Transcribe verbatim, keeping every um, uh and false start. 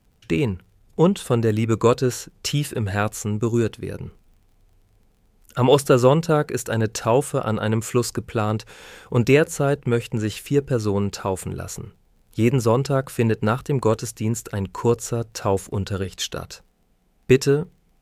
stehen und von der Liebe Gottes tief im Herzen berührt werden. Am Ostersonntag ist eine Taufe an einem Fluss geplant und derzeit möchten sich vier Personen taufen lassen. Jeden Sonntag findet nach dem Gottesdienst ein kurzer Taufunterricht statt. Bitte